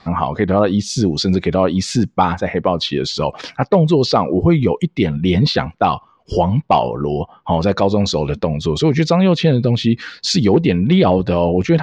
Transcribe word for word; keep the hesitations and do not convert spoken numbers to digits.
很好，可以调到一四五，甚至可以调到一四八，在黑豹期的时候，那动作上我会有一点联想到黄保罗、哦、在高中时候的动作，所以我觉得张又谦的东西是有点料的哦。我觉得